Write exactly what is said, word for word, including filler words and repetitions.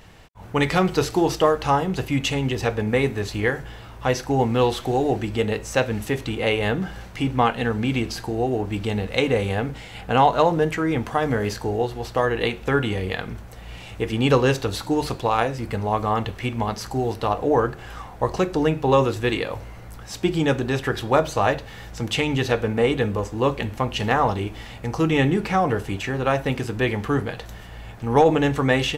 When it comes to school start times, a few changes have been made this year. High school and middle school will begin at seven fifty a m Piedmont Intermediate School will begin at eight a m and all elementary and primary schools will start at eight thirty a m If you need a list of school supplies, you can log on to piedmont schools dot org or click the link below this video. Speaking of the district's website, some changes have been made in both look and functionality, including a new calendar feature that I think is a big improvement. Enrollment information